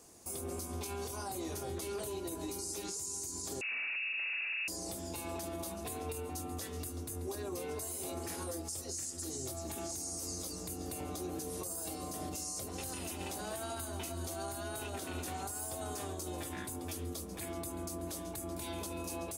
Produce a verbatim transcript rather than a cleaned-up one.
Higher plane of existence, where a man coexistence unifies.